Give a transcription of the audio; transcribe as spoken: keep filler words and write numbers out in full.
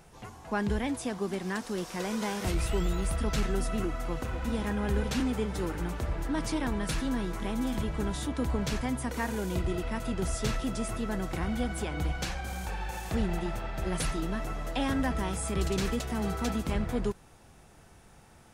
Quando Renzi ha governato e Calenda era il suo ministro per lo sviluppo, gli erano all'ordine del giorno, ma c'era una stima e il premier riconosciuto competenza Carlo nei delicati dossier che gestivano grandi aziende. Quindi, la stima è andata a essere benedetta un po' di tempo dopo.